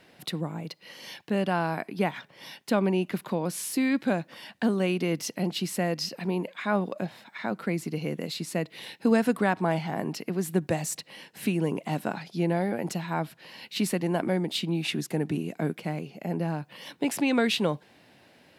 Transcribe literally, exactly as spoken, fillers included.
to ride. But uh, yeah, Dominique, of course, super elated. And she said, I mean, how uh, how crazy to hear this. She said, whoever grabbed my hand, it was the best feeling ever, you know, and to have, she said in that moment, she knew she was going to be okay. And uh, makes me emotional.